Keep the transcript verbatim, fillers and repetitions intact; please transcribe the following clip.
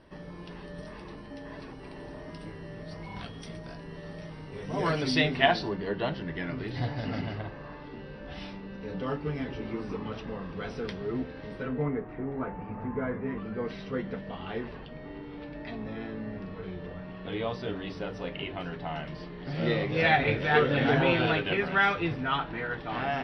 Well, we're in the same castle or dungeon again, at least. Yeah, Darkwing actually uses a much more aggressive route. Instead of going to two like these two guys did, he goes straight to five. And then, what are you doing? But he also resets like eight hundred times. So yeah, exactly. Yeah, exactly. I mean, like, his route is not marathon.